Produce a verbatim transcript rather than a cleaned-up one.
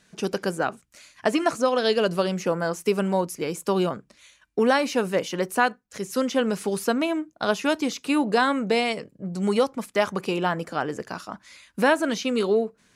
חדשות הכזב. אז אם נחזור לרגע לדברים שאומר סטיבן מודסלי, ההיסטוריון, אולי שווה שלצד חיסון של מפורסמים, הרשויות ישקיעו גם בדמויות מפתח בקהילה, נקרא לזה ככה. ואז אנשים יראו